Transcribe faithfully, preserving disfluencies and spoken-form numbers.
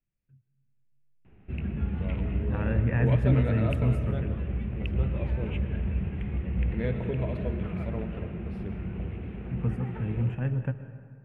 يعني هي هو عايزة اصلا تعمل انا أنا زي اصلا انا سموستر سمعت كده. انا سمعت اصلا ان هي دخولها اصلا بخساره وانت بس. بالظبط، هي مش عايزة تعمل